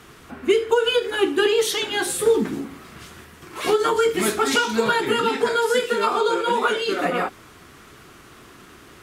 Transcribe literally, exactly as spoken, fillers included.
Відповідно до рішення суду, поновити, спочатку мене треба поновити на головного лікаря.